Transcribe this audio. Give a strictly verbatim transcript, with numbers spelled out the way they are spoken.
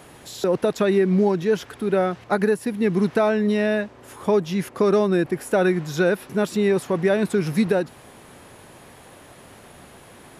Otacza je młodzież, która agresywnie, brutalnie wchodzi w korony tych starych drzew, znacznie je osłabiając, to już widać.